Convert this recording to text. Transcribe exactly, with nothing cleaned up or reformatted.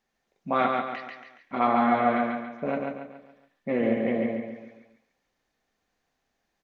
มาอ่าเออเออ